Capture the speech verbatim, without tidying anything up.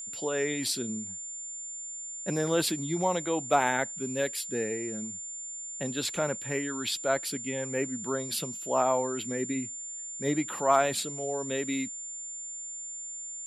place. And and then listen, you want to go back the next day and and just kind of pay your respects again, maybe bring some flowers, maybe maybe cry some more, maybe